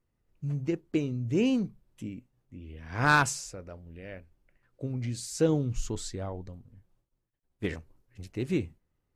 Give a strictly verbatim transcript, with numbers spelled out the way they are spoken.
independente de raça da mulher, condição social da mulher. Vejam, a gente teve